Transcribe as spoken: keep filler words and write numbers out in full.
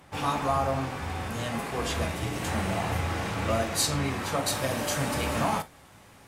Hot rod them, and then of course you got to take the trim off. But so many of the trucks have had the trim taken off.